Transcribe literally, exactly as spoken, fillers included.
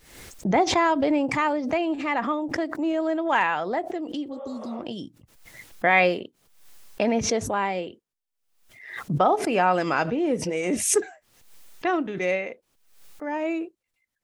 That child been in college. They ain't had a home cooked meal in a while. Let them eat what they gonna eat, right? And it's just like, both of y'all in my business. Don't do that, right?